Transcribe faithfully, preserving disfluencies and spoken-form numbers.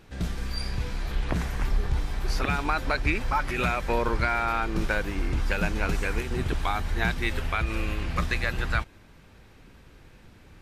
Selamat pagi, dilaporkan dari Jalan Kaligawe, ini tepatnya di depan pertigaan kecamatan